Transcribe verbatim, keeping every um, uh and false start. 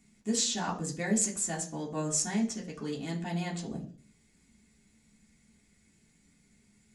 This shop was very successful both scientifically and financially.